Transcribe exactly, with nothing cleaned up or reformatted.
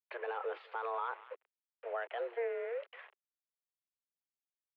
I've been out in the sun a lot, working. Mm-hmm.